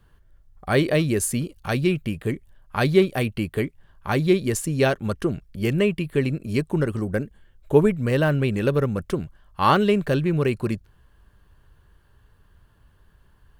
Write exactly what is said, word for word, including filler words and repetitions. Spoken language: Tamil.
ஐஐஎஸ்சி, ஐஐடிகள், ஐஐஐடிகள், ஐஐஎஸ்ஈஆர் மற்றும் என்ஐடிகளின் இயக்குநர்களுடன் கொவிட் மேலாண்மை நிலவரம் மற்றும் ஆன்லைன் கல்வி முறை குறித்த